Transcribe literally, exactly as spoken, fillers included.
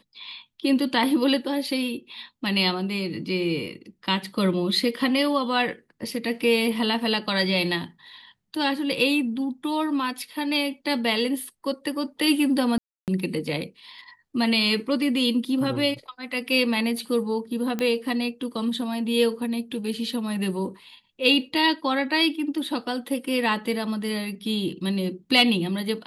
কিন্তু তাই বলে তো আর সেই মানে আমাদের যে কাজকর্ম সেখানেও আবার সেটাকে হেলাফেলা করা যায় না। তো আসলে এই দুটোর মাঝখানে একটা ব্যালেন্স করতে করতেই কিন্তু আমাদের দিন কেটে যায়। মানে প্রতিদিন কিভাবে হুম। এই সময়টাকে ম্যানেজ করব, কিভাবে এখানে একটু কম সময় দিয়ে ওখানে একটু বেশি সময় দেব, এইটা করাটাই কিন্তু সকাল থেকে রাতের আমাদের আর কি মানে প্ল্যানিং আমরা যে